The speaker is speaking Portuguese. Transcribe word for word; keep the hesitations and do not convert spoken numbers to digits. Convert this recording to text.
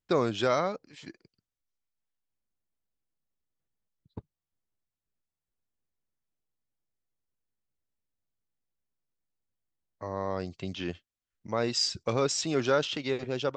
Então, já. Ah, entendi. Mas, aham, sim, eu já cheguei a viajar